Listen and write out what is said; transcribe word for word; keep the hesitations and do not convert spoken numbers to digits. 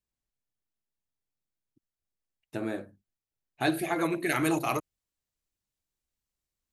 تمام. هل في حاجه ممكن اعملها تعرف؟